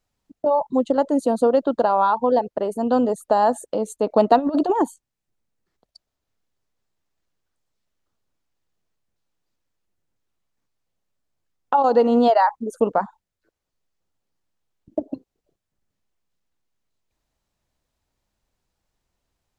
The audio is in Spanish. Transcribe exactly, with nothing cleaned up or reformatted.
mucho mucho la atención sobre tu trabajo, la empresa en donde estás. Este, cuéntame un poquito más. Oh, de niñera, disculpa.